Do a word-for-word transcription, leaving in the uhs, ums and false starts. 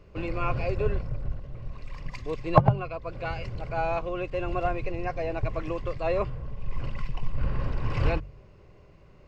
Huli mga ka-idol. Buti na lang nakapagkain, nakahuli tayo ng marami kanina kaya nakapagluto tayo. Ayan.